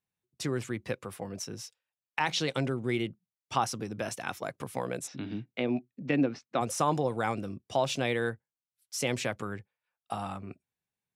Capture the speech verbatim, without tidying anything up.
two or three Pitt performances. Actually underrated possibly the best Affleck performance. Mm-hmm. And then the, the ensemble around them, Paul Schneider, Sam Shepard, um,